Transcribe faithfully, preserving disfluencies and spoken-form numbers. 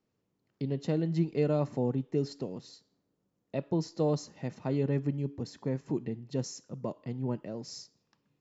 in a challenging era for retail stores, Apple stores have higher revenue per square foot than just about anyone else